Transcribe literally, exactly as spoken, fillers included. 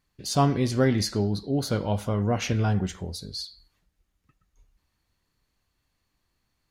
Some Israeli schools also offer Russian language courses.